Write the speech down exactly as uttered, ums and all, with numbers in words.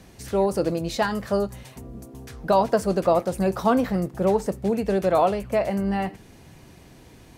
Das Floss oder meine Schenkel, geht das oder geht das nicht? Kann ich einen grossen Pulli darüber anlegen? Einen